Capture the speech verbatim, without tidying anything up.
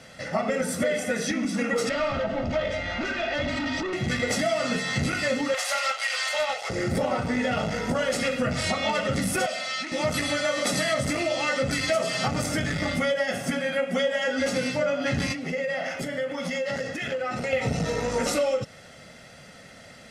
I'm in a space that's usually regarded for waste. Look at every truth, regardless. Look at who they found me to fall with. Far beat out, brand different. I'm arguably so. You argue with other parents, you arguably know. I'm a city from where that fitted and where that living. For the living, you hear that, feeling, well, yeah, that did it, I mean. It's all